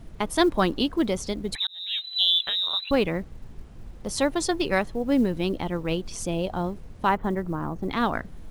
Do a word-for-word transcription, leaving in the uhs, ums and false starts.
At some point equidistant between the equator, the surface of the Earth will be moving at a rate, say, of five hundred miles an hour.